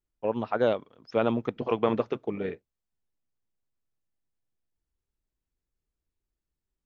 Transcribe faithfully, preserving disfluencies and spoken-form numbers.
قررنا حاجه فعلا ممكن تخرج بقى من ضغط الكليه.